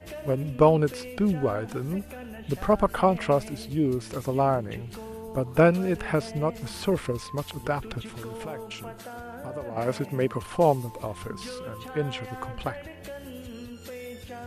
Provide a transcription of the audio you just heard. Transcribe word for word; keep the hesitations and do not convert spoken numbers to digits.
When bonnets do widen, the proper contrast is used as a lining, but then it has not a surface much adapted for reflection, otherwise it may perform that office and injure the complexion.